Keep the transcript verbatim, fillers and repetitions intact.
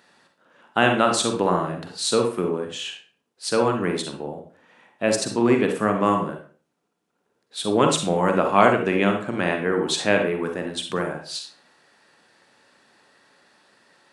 I am not so blind, so foolish, so unreasonable, as to believe it for a moment. So once more the heart of the young commander was heavy within his breast.